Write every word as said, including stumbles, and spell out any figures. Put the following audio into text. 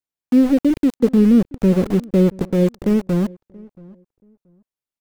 You have interested me much by what you say of the boy's paragraph.